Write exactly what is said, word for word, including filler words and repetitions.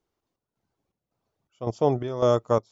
шансон белая акация